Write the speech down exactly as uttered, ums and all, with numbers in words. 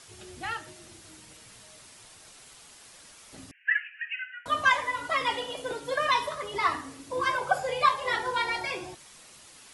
Jam! Kung paano na lang tayo naging sunod-sunod sa kanila? Kung anong gusto nila, ginagawa natin.